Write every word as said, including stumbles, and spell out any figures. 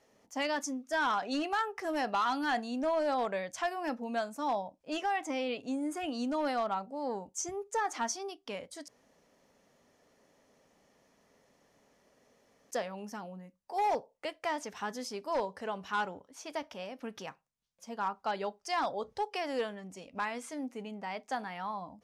제가 진짜 이만큼의 망한 이너웨어를 착용해 보면서 이걸 제일 인생 이너웨어라고 진짜 자신있게 추천 진짜 영상 오늘 꼭 끝까지 봐주시고 그럼 바로 시작해 볼게요. 제가 아까 역제한 어떻게 드렸는지 말씀드린다 했잖아요.